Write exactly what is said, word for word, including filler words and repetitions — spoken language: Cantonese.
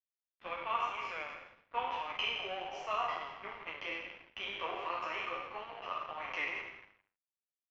在巴士上，剛才經過沙田雍明徑，見到發仔強公園外景。